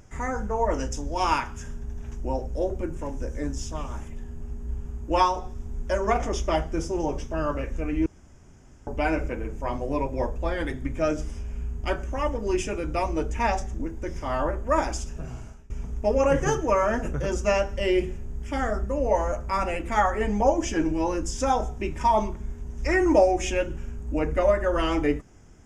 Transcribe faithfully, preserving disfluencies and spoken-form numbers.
car door that's locked will open from the inside. Well, in retrospect, this little experiment could have used benefited from a little more planning, because I probably should have done the test with the car at rest. But what I did learn is that a car door on a car in motion will itself become in motion when going around a